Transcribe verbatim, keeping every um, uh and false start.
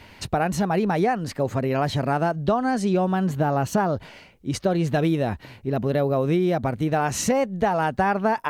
Esperança Marí Mayans, que oferirà la xerrada Dones i homes de la sal, històries de vida. I la podreu gaudir a partir de les set de la tarda